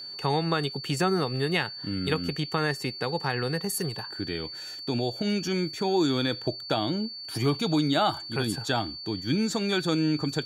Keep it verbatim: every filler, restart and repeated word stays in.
경험만 있고 비전은 없느냐 음. 이렇게 비판할 수 있다고 반론을 했습니다. 그래요. 또 뭐 홍준표 의원의 복당 두려울 게 뭐 있냐 이런 그렇죠. 입장. 또 윤석열 전 검찰